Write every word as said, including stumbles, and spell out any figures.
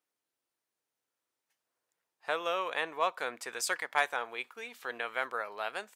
Hello and welcome to the CircuitPython Weekly for November eleventh,